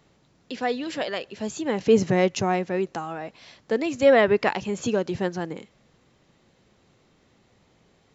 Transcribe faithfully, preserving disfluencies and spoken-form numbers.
if I use right like if I see my face very dry very dull right the next day when I wake up I can see got difference one eh